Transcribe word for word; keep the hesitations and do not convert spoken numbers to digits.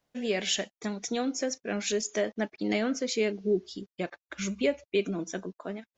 wiersze, tętniące, sprężyste, napinające się jak łuki, jak grzbiet biegnącego konia.